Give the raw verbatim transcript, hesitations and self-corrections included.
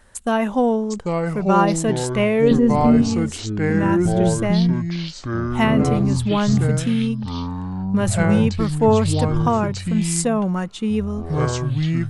thy hold, thy for by such stairs as these, the master said, panting as one fatigued, must we perforce depart from so much evil. Must we